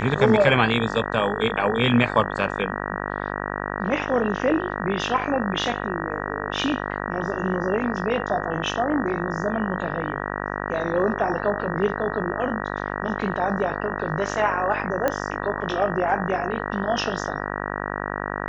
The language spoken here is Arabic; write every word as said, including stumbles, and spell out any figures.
الفيديو كان هو بيتكلم عن ايه بالظبط، او ايه او ايه المحور بتاع الفيلم؟ محور الفيلم بيشرح لك بشكل شيك نظ- النظريه النسبيه بتاعت اينشتاين بان الزمن متغير. يعني لو انت على كوكب غير كوكب الارض، ممكن تعدي على الكوكب ده ساعه واحده بس، الكوكب الارض يعدي عليه اتناشر سنه.